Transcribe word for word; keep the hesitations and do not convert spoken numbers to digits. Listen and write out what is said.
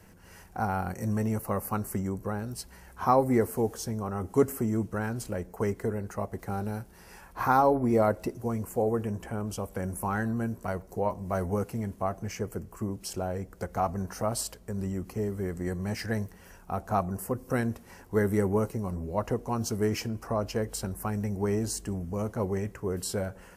uh, in many of our Fun For You brands, how we are focusing on our Good For You brands like Quaker and Tropicana, how we are t going forward in terms of the environment by, by working in partnership with groups like the Carbon Trust in the U K, where we are measuring our carbon footprint, where we are working on water conservation projects and finding ways to work our way towards uh,